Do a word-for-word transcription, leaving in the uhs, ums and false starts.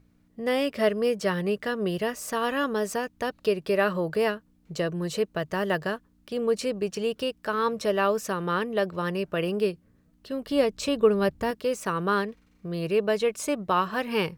नए घर में जाने का मेरा सारा मज़ा तब किरकिरा हो गया जब मुझे पता लगा कि मुझे बिजली के कामचलाऊ सामान लगवाने पड़ेंगे क्योंकि अच्छी गुणवत्ता के सामान मेरे बजट से बाहर हैं।